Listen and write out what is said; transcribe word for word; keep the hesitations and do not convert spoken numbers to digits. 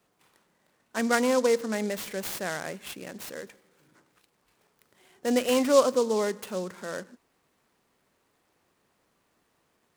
I'm running away from my mistress Sarai, she answered. Then the angel of the Lord told her,